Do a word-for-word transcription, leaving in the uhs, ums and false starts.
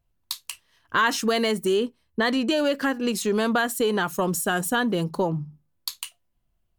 Ash Wednesday na the day wey Catholics remember say na from Sansan dem come.